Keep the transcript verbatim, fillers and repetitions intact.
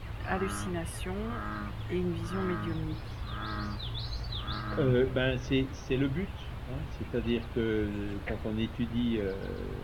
hallucination et une vision médiumnique? Euh, ben, c'est c'est le but, hein. C'est-à-dire que quand on étudie, heu